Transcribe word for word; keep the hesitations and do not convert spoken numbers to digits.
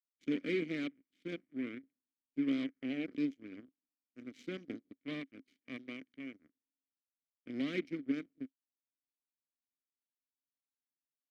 So Ahab sent word throughout all Israel and assembled the prophets on Mount Carmel. Elijah went with